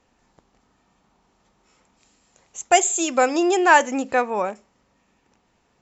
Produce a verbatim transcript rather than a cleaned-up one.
спасибо мне не надо никого